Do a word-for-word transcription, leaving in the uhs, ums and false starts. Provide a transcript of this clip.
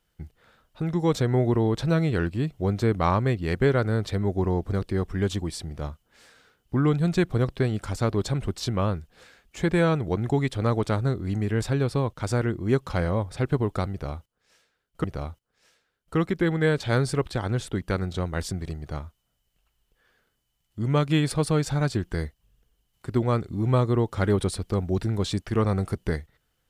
한국어 제목으로 찬양의 열기, 원제 마음의 예배라는 제목으로 번역되어 불려지고 있습니다. 물론 현재 번역된 이 가사도 참 좋지만 최대한 원곡이 전하고자 하는 의미를 살려서 가사를 의역하여 살펴볼까 합니다. 그렇기 때문에 자연스럽지 않을 수도 있다는 점 말씀드립니다. 음악이 서서히 사라질 때, 그동안 음악으로 가려졌었던 모든 것이 드러나는 그때,